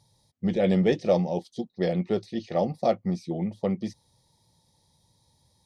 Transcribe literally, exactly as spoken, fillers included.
Mit einem Weltraumaufzug wären plötzlich Raumfahrtmissionen von bis